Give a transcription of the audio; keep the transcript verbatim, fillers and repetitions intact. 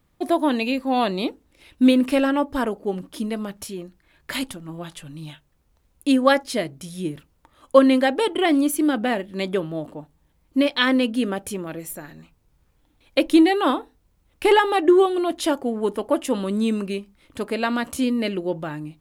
Wuotho koni gi koni, min Kela noparo kuom kinde matin, kaeto nowacho niya, iwach adier, onego abed ranyisi maber ne jomoko, ne ane gima timore sani. E kinde no, Kela maduong' nochako wuotho kochomo nyimgi, to Kela matin ne luwo bang'e.